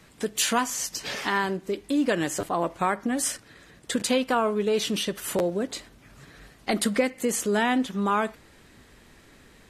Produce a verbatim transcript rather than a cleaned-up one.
the trust and the eagerness of our partners to take our relationship forward and to get this landmark